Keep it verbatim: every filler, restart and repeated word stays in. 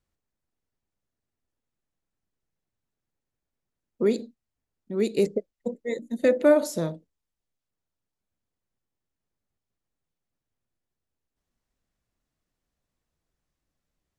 Oui, oui, et ça fait, ça fait peur, ça.